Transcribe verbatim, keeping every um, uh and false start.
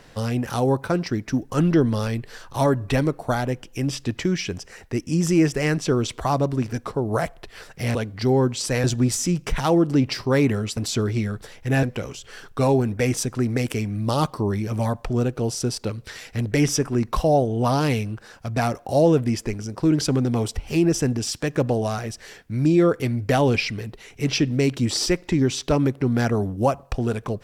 our country, to undermine our democratic institutions? The easiest answer is probably the correct, and like George Santos, we see cowardly traitors, answer here, and Santos go and basically make a mockery of our political system and basically call lying about all of these things, including some of the most heinous and despicable lies, mere embellishment. It should make you sick to your stomach no matter what political